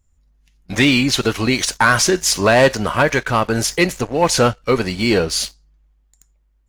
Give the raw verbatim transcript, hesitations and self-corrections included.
These would have leached acids, lead, and hydrocarbons into the water over the years.